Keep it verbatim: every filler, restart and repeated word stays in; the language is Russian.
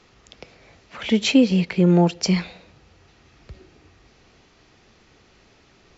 включи рик и морти